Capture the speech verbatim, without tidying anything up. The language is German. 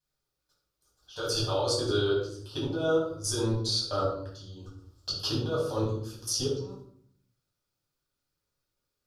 Stellt sich heraus, diese, diese Kinder sind ähm, die, die Kinder von Infizierten.